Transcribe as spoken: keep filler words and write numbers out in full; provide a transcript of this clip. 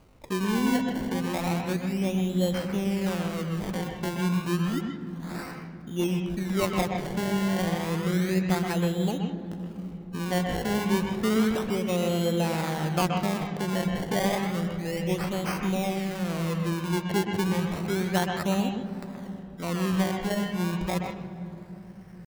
votre finalisation il y a eu plusieurs actions menées parallèlement. La première des choses sur la vacance commerciale, donc le recensement de locaux commerciaux vacants, la mise en place d'une plateforme